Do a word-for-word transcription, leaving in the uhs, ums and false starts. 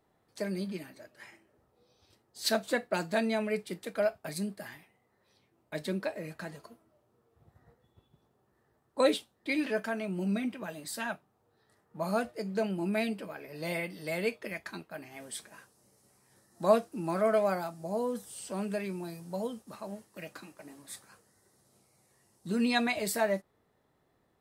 तरह नहीं गिना जाता है। सबसे प्राधान्य हमारे चित्रकला अजंता है। अजंता रेखा देखो, कोई स्टिल रेखा नहीं, मूवमेंट वाले, साफ बहुत एकदम मूवमेंट वाले लैरिक रेखांकन है उसका, बहुत मरोड़ वाला, बहुत सौंदर्यमय, बहुत भावुक रेखांकन है उसका। दुनिया में ऐसा